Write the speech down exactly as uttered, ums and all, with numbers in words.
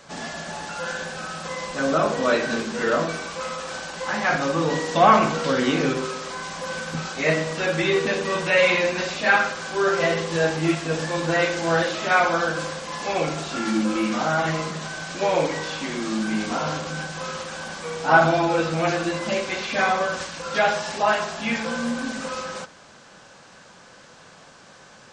Hello, boys and girls. I have a little song for you. It's a beautiful day in the shower. It's a beautiful day for a shower. Won't you be mine? Won't you be mine? I've always wanted to take a shower just like you.